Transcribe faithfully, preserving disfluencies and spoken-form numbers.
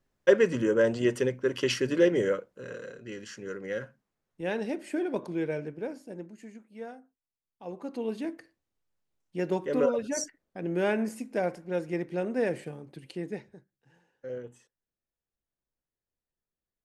Kaybediliyor bence, yetenekleri keşfedilemiyor, eee, diye düşünüyorum ya. Yani hep şöyle bakılıyor herhâlde biraz, hani, bu çocuk ya avukat olacak ya Ya doktor olacak. mühendis. Hani, mühendislik de artık biraz geri planda ya şu an Türkiye'de. Evet.